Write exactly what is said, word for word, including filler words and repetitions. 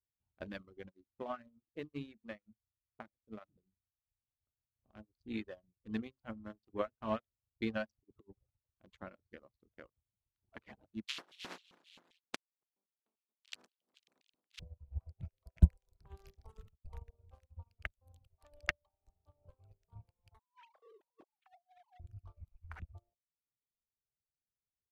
and then we're going to be flying in the evening back to London. I will see you then. In the meantime, remember to work hard, be nice to people, and try not to get lost or killed. Okay, love you.